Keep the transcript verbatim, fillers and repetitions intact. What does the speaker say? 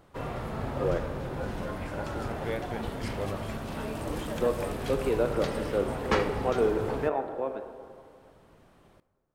Ouais. Je pense que ça peut être une, une bonne option. Donc, ok, d'accord, c'est ça. Donc, euh, moi, le, le faire en trois, mais...